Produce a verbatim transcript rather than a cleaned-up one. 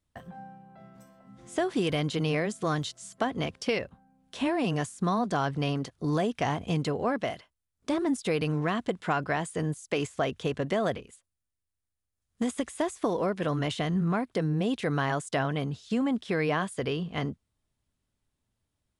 Soviet engineers launched Sputnik two, carrying a small dog named Laika into orbit, demonstrating rapid progress in space-like capabilities. The successful orbital mission marked a major milestone in human curiosity and